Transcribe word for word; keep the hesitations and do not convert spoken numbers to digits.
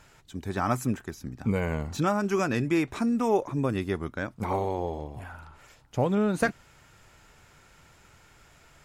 좀 되지 않았으면 좋겠습니다. 네. 지난 한 주간 엔비에이 판도 한번 얘기해 볼까요? 오. 저는 색